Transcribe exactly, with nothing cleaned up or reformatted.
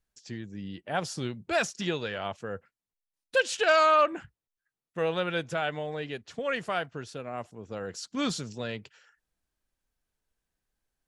to the absolute best deal they offer. Touchdown! For a limited time only, get twenty-five percent off with our exclusive link.